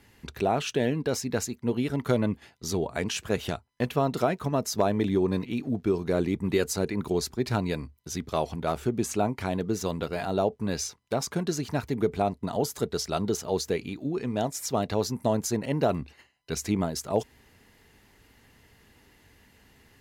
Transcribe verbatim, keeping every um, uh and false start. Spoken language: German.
und klarstellen, dass sie das ignorieren können, so ein Sprecher. Etwa drei Komma zwei Millionen E U-Bürger leben derzeit in Großbritannien. Sie brauchen dafür bislang keine besondere Erlaubnis. Das könnte sich nach dem geplanten Austritt des Landes aus der E U im März zweitausendneunzehn ändern. Das Thema ist auch